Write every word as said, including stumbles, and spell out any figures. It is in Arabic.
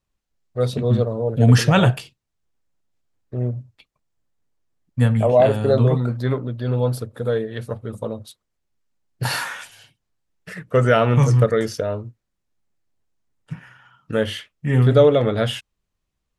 رئيس م- الوزراء هو اللي كده ومش كل حاجة. ملكي. مم. جميل. أو عارف آه، كده اللي هم دورك. مدينه مدينه منصب كده يفرح بيه خلاص. خد يا عم، انت انت مظبوط. الرئيس يا عم. ماشي. في جميل. دولة ملهاش